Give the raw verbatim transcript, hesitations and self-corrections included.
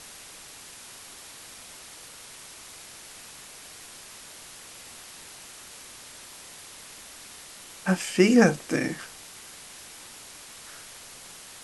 Ah, fíjate.